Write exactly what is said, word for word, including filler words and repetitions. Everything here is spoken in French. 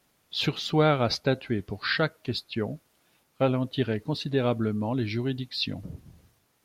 Surseoir à statuer pour chaque question ralentirait considérablement les juridictions.